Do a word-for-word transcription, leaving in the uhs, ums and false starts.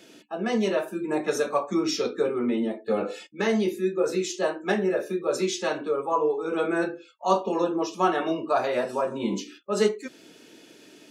Hát mennyire függnek ezek a külső körülményektől? Mennyi függ az Isten, mennyire függ az Istentől való örömöd attól, hogy most van-e munkahelyed, vagy nincs? Az egy